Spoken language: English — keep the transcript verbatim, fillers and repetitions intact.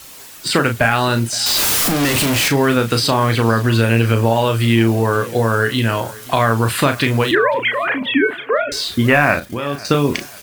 sort of balance making sure that the songs are representative of all of you, or, or you know, are reflecting what you're doing? Yeah, well, so